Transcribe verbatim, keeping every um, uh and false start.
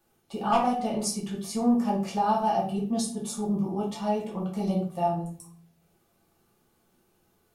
Die Arbeit der Institution kann klarer ergebnisbezogen beurteilt und gelenkt werden.